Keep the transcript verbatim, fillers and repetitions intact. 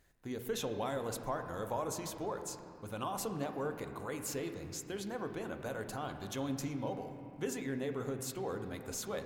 The official wireless partner of Odyssey Sports. With an awesome network and great savings, there's never been a better time to join T-Mobile. Visit your neighborhood store to make the switch